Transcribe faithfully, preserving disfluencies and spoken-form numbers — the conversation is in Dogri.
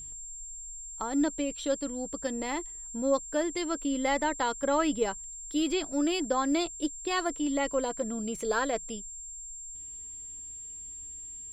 अनअपेक्षत रूप कन्नै मुवक्कल ते वकीलै दा टाकरा होई गेआ की जे उ'नें दौनें इक्कै वकीलै कोला कनूनी सलाह् लैती।